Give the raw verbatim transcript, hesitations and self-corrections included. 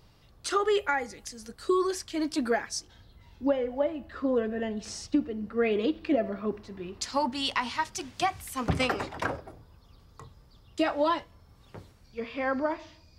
Toby Isaacs is the coolest kid at Degrassi. Way, way cooler than any stupid grade eight could ever hope to be. Toby, I have to get something. Get what? Your hairbrush?